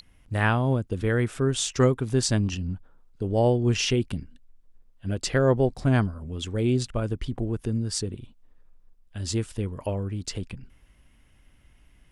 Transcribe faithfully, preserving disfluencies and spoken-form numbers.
Now, at the very first stroke of this engine, the wall was shaken, and a terrible clamor was raised by the people within the city, as if they were already taken.